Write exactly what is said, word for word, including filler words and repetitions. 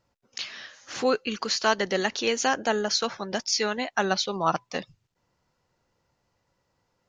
Fu il custode della chiesa dalla sua fondazione alla sua morte.